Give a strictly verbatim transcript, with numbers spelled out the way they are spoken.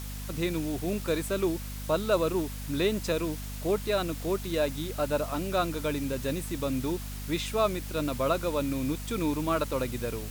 ಕಾಮಧೇನುವು ಹೂಂಕರಿಸಲು ಪಲ್ಲವರು ಮ್ಲೇಚ್ಛರು ಕೋಟ್ಯಾನುಕೋಟಿಯಾಗಿ ಅದರ ಅಂಗಾಂಗಗಳಿಂದ ಜನಿಸಿ ಬಂದು ವಿಶ್ವಾಮಿತ್ರನ ಬಳಗವನ್ನು ನುಚ್ಚುನೂರು ಮಾಡತೊಡಗಿದರು.